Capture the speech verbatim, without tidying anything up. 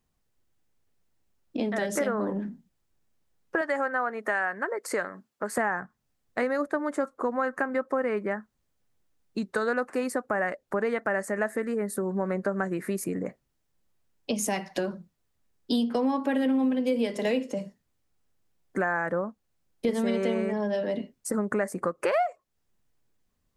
Y Ay, entonces, pero, bueno, pero deja una bonita, no lección. O sea, a mí me gustó mucho cómo él cambió por ella y todo lo que hizo para, por ella para hacerla feliz en sus momentos más difíciles. exacto. ¿Y cómo perder un hombre en diez días? ¿Te la viste? Claro, Yo no me he ese, ese terminado de ver. es un clásico. ¿Qué?